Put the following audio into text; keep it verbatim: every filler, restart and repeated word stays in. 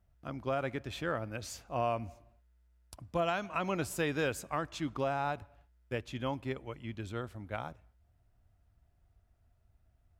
I'm glad I get to share on this. Um, but I'm, I'm going to say this. Aren't you glad that you don't get what you deserve from God?